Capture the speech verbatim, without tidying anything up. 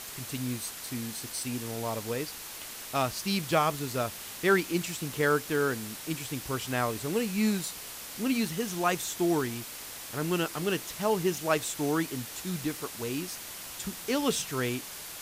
continues to succeed in a lot of ways. Uh, Steve Jobs is a very interesting character and interesting personality. So I'm going to use I'm going to use his life story, and I'm going to I'm going to tell his life story in two different ways to illustrate